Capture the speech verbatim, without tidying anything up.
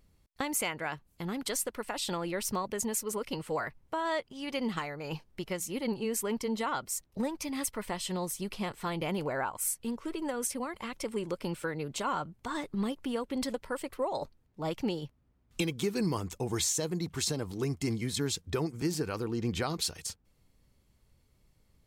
I'm Sandra, and I'm just the professional your small business was looking for. But you didn't hire me because you didn't use LinkedIn Jobs. LinkedIn has professionals you can't find anywhere else, including those who aren't actively looking for a new job, but might be open to the perfect role, like me. In a given month, over seventy percent of LinkedIn users don't visit other leading job sites.